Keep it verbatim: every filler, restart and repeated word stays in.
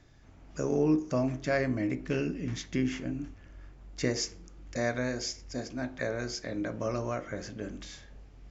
The Old Thong Chai Medical Institution Chess Terrace Chestnut Terrace and The Boulevard Residence